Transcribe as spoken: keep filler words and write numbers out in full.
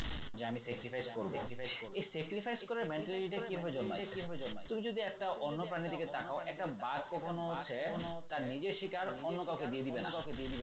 যে আমি স্যাক্রিফাইস করব। এই স্যাক্রিফাইস করার মেন্টালিটিটা কিভাবে জন্মায় কিভাবে জন্মায় তুমি যদি একটা অন্য প্রাণীর দিকে তাকাও, একটা বাঘ কখনো হচ্ছে তার নিজের শিকার অন্য কাউকে দিয়ে দিবে না কাউকে দিয়ে দিবে